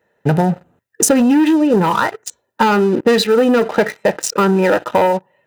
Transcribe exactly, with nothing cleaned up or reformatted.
So usually not. Um, there's really no quick fix on Miracle.